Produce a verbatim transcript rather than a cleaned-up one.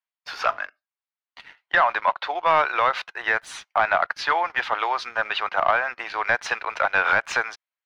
zu sammeln. Ja, und im Oktober läuft jetzt eine Aktion. Wir verlosen nämlich unter allen, die so nett sind, uns eine Rezension